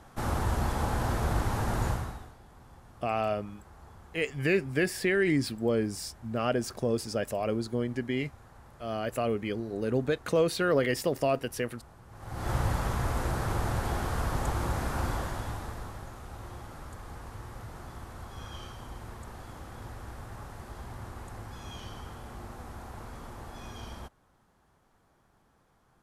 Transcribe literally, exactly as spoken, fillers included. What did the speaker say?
Um, it, th this series was not as close as I thought it was going to be. Uh, I thought it would be a little bit closer. Like, I still thought that San Francisco...